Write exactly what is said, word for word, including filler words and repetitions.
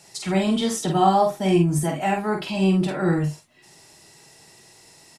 strangest of all things that ever came to earth.